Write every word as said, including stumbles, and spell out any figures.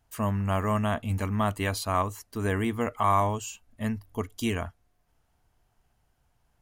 from Narona in Dalmatia south to the river Aoos and Korkyra.